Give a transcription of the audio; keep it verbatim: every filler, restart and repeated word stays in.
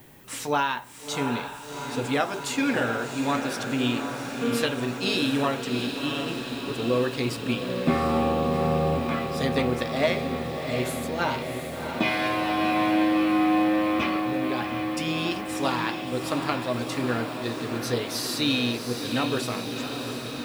flat tuning. So if you have a tuner, you want this to be, instead of an E, you want it to be E with a lowercase b. Same thing with the A, A flat. And then we got D flat, but sometimes on the tuner it, it would say C with the number sign.